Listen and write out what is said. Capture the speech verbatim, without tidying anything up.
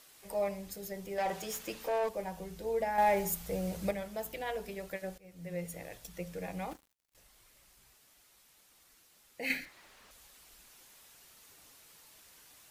con su sentido artístico, con la cultura, este, bueno, más que nada lo que yo creo que debe ser arquitectura, ¿no?